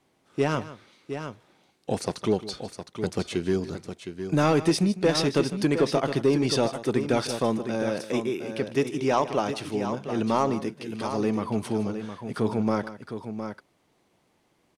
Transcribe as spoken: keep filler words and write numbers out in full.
Ja, ja. Of dat klopt, of dat klopt met wat je wilde. Wat je wilde. Nou, het is niet per se nou, dat het, toen ik op de academie zat, dat ik dacht van, uh, ik, ik, ik heb dit ideaalplaatje voor me. Helemaal niet. Ik, ik had alleen maar gewoon voor me. Ik wil gewoon maken. Ik wil gewoon maken.